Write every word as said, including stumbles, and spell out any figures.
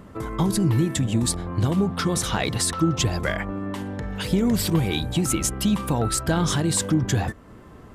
Also need to use normal cross-height screwdriver. Hero three uses T four star height screwdriver.